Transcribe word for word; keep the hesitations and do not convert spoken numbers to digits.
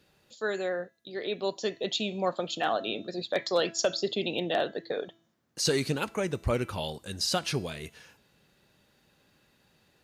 further, you're able to achieve more functionality with respect to like substituting in and out of the code. So you can upgrade the protocol in such a way